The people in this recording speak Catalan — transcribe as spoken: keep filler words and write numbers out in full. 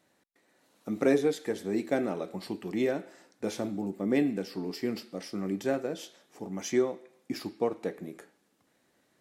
Empreses que es dediquen a la consultoria, desenvolupament de solucions personalitzades, formació i suport tècnic.